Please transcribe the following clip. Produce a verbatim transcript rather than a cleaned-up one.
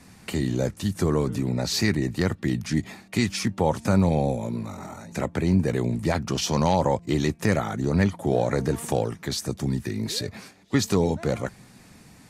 che è il titolo di una serie di arpeggi che ci portano a intraprendere un viaggio sonoro e letterario nel cuore del folk statunitense. Questo per